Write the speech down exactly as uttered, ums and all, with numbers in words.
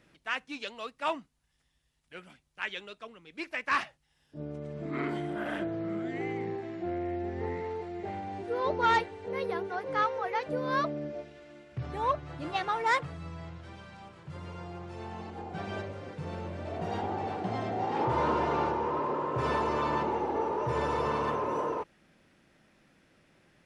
Ta chỉ giận nội công. Được rồi, ta giận nội công rồi mày biết tay ta. Chú Út ơi, nó giận nội công rồi đó chú Út. Chú Út, dịnh nhà mau lên.